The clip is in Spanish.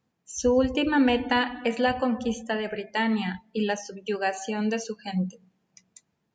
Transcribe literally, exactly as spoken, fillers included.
Su última meta es la conquista de Britania y la subyugación de su gente.